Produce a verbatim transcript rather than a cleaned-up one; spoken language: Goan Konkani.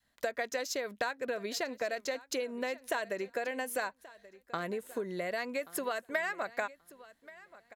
सप्तकाच्या शेवटाक रविशंकराचें चेन्नयत सादरीकरण आसा आनी फुडले रांगेंत सुवात मेळ्ळ्या म्हाका.